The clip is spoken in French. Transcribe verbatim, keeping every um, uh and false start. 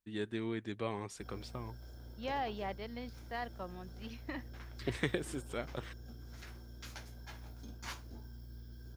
Il y a des hauts et des bas, hein, c'est comme ça, hein. Yeah, il y a des linges sales, comme on dit. C'est ça.